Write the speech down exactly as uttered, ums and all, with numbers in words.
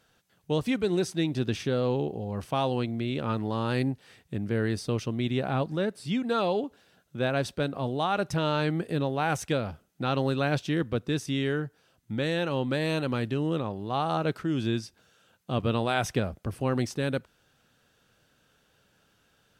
Well, if you've been listening to the show or following me online in various social media outlets, you know that I've spent a lot of time in Alaska, not only last year, but this year. Man, oh man, am I doing a lot of cruises up in Alaska, performing stand-up.